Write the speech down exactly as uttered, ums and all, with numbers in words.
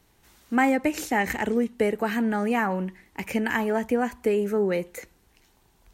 Mae o bellach ar lwybr gwahanol iawn ac yn ailadeiladu ei fywyd.